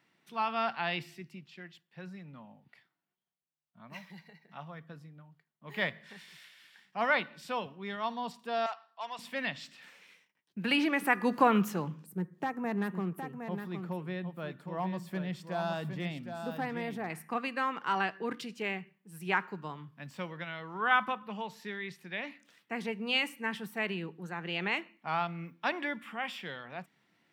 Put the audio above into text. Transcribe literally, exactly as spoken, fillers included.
Sláva aj City Church Pezinok. Áno? Ahoj, Pezinok. Okay. All right, so we are almost, uh, almost finished. Blížime sa ku koncu. Sme takmer na konci. Takmer Hopefully na konci. COVID, Hopefully but COVID, we're almost finished, uh, James. Uh, Dúfajme, že aj s covidom, ale určite s Jakubom. And so we're going to wrap up the whole series today. Takže dnes našu sériu uzavrieme. Um, under pressure. That's